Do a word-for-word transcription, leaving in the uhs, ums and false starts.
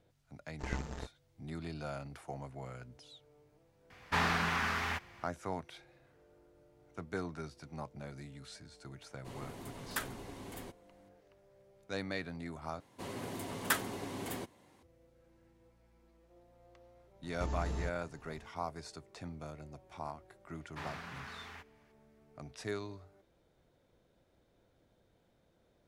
an ancient, newly learned form of words. I thought the builders did not know the uses to which their work would be sent. They made a new hut. Year by year, the great harvest of timber in the park grew to ripeness, until